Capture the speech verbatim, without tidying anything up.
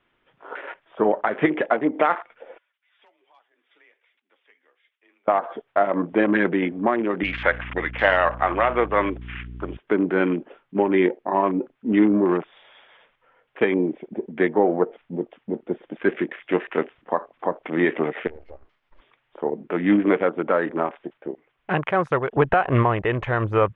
So I think I think that somewhat inflates the figures in that um, there may be minor defects with a car, and rather than them spending money on numerous things, they go with, with, with the specifics just as what, what the vehicle is fit on. So they're using it as a diagnostic tool. And Councillor, with that in mind, in terms of